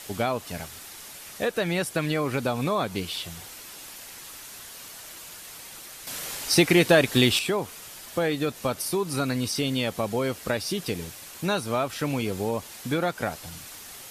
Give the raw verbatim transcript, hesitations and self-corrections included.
бухгалтером. Это место мне уже давно обещано. Секретарь Клещев пойдет под суд за нанесение побоев просителю, назвавшему его бюрократом.